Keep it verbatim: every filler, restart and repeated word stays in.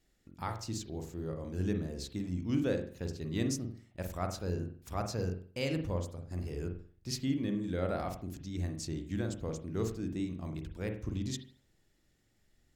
Arktis-ordfører og medlem af adskillige udvalg, Kristian Jensen, er frataget, frataget alle poster, han havde. Det skete nemlig lørdag aften, fordi han til Jyllandsposten luftede ideen om et bredt politisk